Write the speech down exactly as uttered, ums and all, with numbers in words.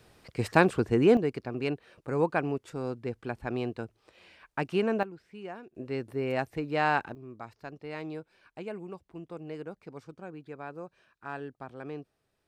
que están sucediendo y que también provocan muchos desplazamientos. Aquí en Andalucía, desde hace ya bastante años, hay algunos puntos negros que vosotros habéis llevado al Parlamento.